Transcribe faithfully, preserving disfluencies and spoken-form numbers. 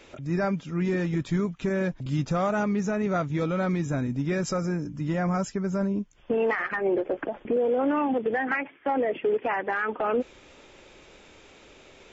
دیدم روی یوتیوب که گیتار هم میزنی و ویولون هم میزنی. دیگه ساز دیگه هم هست که بزنی؟ نه همین دو تا. ویولون رو حدودا هشت سال شروع کردم کار.